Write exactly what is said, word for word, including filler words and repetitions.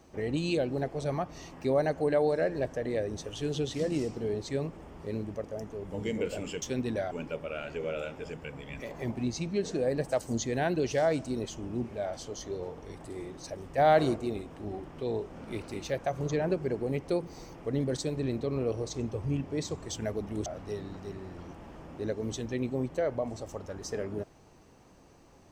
algunas cosas más que van a colaborar en las tareas de inserción social y de prevención en un departamento. ¿Con qué inversión se de la, cuenta para llevar adelante ese emprendimiento? En principio el Ciudadela está funcionando ya y tiene su dupla socio-sanitaria este, y tiene tu, todo, este, ya está funcionando, pero con esto, con una inversión del entorno de los doscientos mil pesos, que es una contribución del, del, de la Comisión Técnico Mixta, vamos a fortalecer algunas.